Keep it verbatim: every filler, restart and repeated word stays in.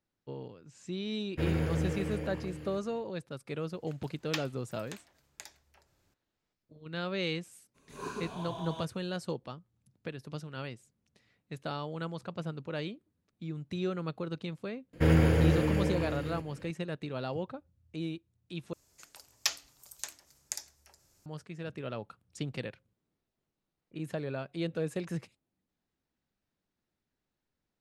O sí, y no sé si eso está chistoso o está asqueroso o un poquito de las dos, ¿sabes? Una vez, eh, no, no pasó en la sopa, pero esto pasó una vez. Estaba una mosca pasando por ahí y un tío, no me acuerdo quién fue, hizo como si agarrara la mosca y se la tiró a la boca y, y fue la mosca y se la tiró a la boca, sin querer. Y salió la... Y entonces él,